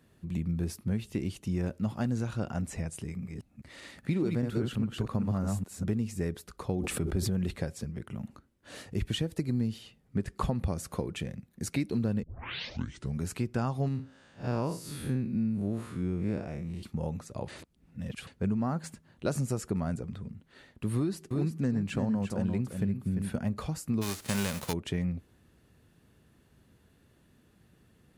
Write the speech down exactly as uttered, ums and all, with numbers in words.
geblieben bist, möchte ich dir noch eine Sache ans Herz legen. Wie du eventuell schon mitbekommen hast, bin ich selbst Coach für Persönlichkeitsentwicklung. Ich beschäftige mich mit Kompass-Coaching. Es geht um deine Richtung. Es geht darum, herauszufinden, wofür wir eigentlich morgens auf. Wenn du magst, lass uns das gemeinsam tun. Du wirst, du wirst unten in den Shownotes einen Link finden, finden für ein kostenloses Kennenlern-Coaching.